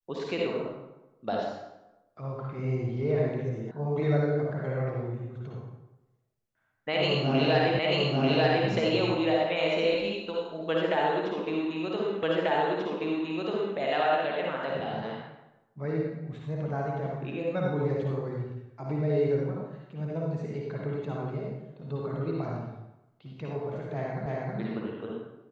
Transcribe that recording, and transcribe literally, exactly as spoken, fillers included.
उसके दो, बस। ओके, ये आइडिया सही है। वो उंगली वाला भी पक्का गड़बड़ होगी कुछ तो। नहीं तो नहीं, उंगली वाले, नहीं नहीं, उंगली वाले भी सही है। उंगली वाले में ऐसे है कि तुम ऊपर से डालोगे छोटी उंगली को तो ऊपर से डालोगे छोटी उंगली को तो पहला वाला कर्टन वहां तक डालना है। भाई उसने पता नहीं क्या ठीक है। मैं भूल गया, छोड़ो कोई नहीं। अभी मैं यही करूंगा कि मतलब जैसे एक कटोरी चावल है तो दो कटोरी पानी, ठीक है, वो परफेक्ट आएगा ना? बिल्कुल बिल्कुल।